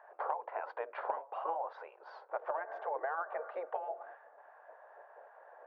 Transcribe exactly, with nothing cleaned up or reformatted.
protested Trump policies. The threats to American people